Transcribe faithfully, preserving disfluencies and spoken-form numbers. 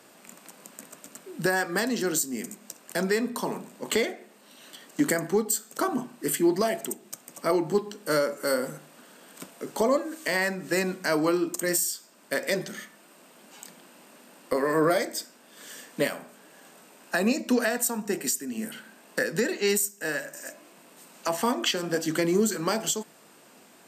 the manager's name and then colon. Okay, you can put comma if you would like to. I will put uh, uh, a colon and then I will press uh, enter. All right, now I need to add some text in here. Uh, there is uh, a function that you can use in Microsoft